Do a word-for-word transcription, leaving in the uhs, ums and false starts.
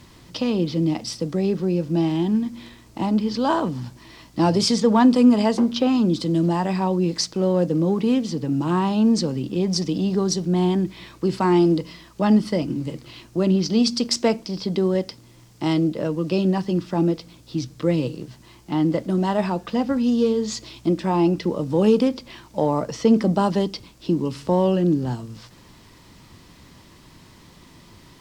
Kate, and that's the bravery of man and his love. Now, this is the one thing that hasn't changed, and no matter how we explore the motives or the minds or the ids or the egos of man, we find one thing, that when he's least expected to do it and uh, will gain nothing from it, he's brave. And that no matter how clever he is in trying to avoid it or think above it, he will fall in love.